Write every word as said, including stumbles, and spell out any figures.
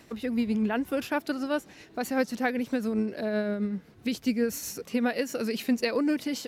glaube ich, irgendwie wegen Landwirtschaft oder sowas, was ja heutzutage nicht mehr so ein ähm, wichtiges Thema ist. Also ich finde es eher unnötig